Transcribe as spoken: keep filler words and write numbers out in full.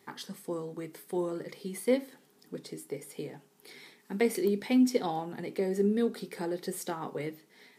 actual foil with foil adhesive, which is this here. And basically you paint it on and it goes a milky colour to start with,